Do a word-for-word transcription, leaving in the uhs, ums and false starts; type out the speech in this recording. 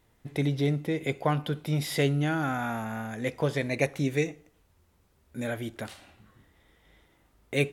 intelligente e quanto ti insegna le cose negative nella vita. E